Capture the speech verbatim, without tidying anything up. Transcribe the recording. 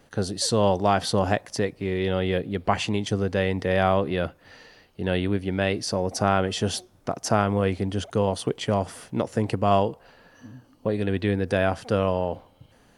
because it's so life's so hectic. You you know you're you're bashing each other day in day out. You're you know you're with your mates all the time. It's just that time where you can just go switch off, not think about what you're going to be doing the day after, or